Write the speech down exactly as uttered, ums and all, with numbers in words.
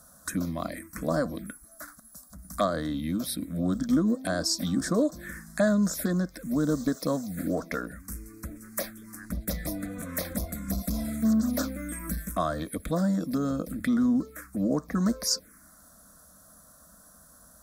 to my plywood. I use wood glue as usual and thin it with a bit of water. I apply the glue water mix